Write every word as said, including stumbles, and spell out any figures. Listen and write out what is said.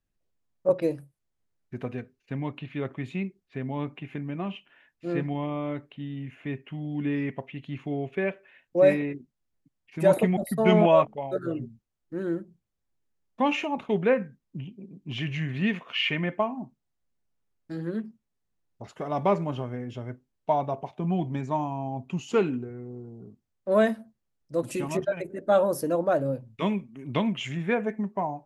Ok. C'est-à-dire, c'est moi qui fais la cuisine, c'est moi qui fais le ménage, c'est Hmm. moi qui fais tous les papiers qu'il faut faire, Ouais. c'est c'est Tu es à moi qui m'occupe de cent pour cent moi, quoi, en autonome. résumé. Hmm. Quand je suis rentré au bled, j- j'ai dû vivre chez mes parents. Mhm. Parce qu'à la base, moi, j'avais, j'avais pas d'appartement ou de maison tout seul, euh, Ouais. Donc, ici tu, en tu es Algérie. avec tes parents, c'est normal, ouais. Donc, donc, je vivais avec mes parents.